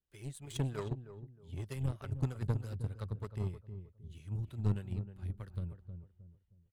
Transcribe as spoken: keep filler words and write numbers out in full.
Space మిషన్లో ఏదైనా అనుకున్న విధంగా జరగకపోతే ఏమవుతుందోనని భయపడతాను.